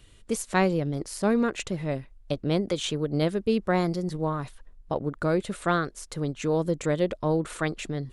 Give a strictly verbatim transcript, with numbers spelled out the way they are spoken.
This failure meant so much to her. It meant that she would never be Brandon's wife, but would go to France to endure the dreaded old Frenchman.